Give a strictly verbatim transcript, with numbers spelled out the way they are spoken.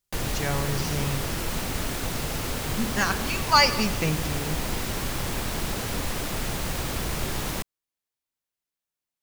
Jonesy. Now, you might be thinking,